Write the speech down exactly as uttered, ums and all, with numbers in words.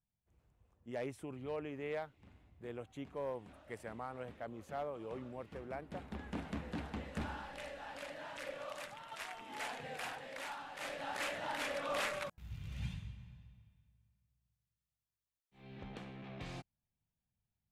Y ahí surgió la idea de los chicos que se llamaban Los Descamisados y hoy Muerte Blanca.